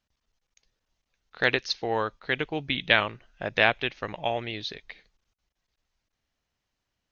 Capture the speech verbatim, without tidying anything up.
Credits for "Critical Beatdown" adapted from AllMusic.